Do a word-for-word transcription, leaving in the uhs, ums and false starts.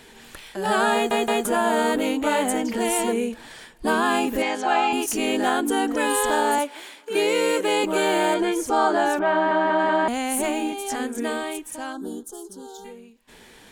Light turning bright and clear. Life is waking underground. You beginnings fall around. Days and nights are meeting to dream.